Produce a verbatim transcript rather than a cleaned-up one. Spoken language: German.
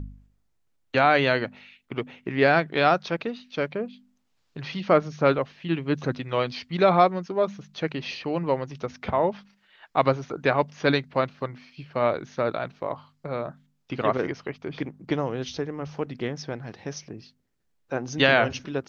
Ja, ja, ge- genau. Ja, ja, check ich, check ich. In FIFA ist es halt auch viel, du willst halt die neuen Spieler haben und sowas, das check ich schon, warum man sich das kauft. Aber es ist der Haupt-Selling Point von FIFA ist halt einfach, äh, die Ja, Grafik aber ist richtig. gen genau, jetzt stell dir mal vor, die Games wären halt hässlich. Dann sind Ja, die neuen ja, Spieler